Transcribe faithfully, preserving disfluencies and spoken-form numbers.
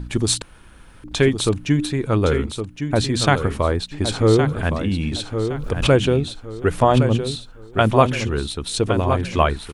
to the states of duty alone, as he sacrificed his home and ease, the pleasures, refinements, and luxuries of civilized life.